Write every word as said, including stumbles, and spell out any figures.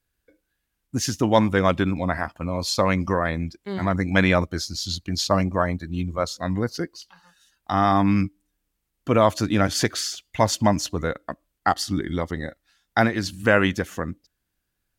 this is the one thing I didn't want to happen. I was so ingrained, mm. and I think many other businesses have been so ingrained in universal analytics. Uh-huh. Um, but after, you know, six plus months with it, I'm absolutely loving it. And it is very different.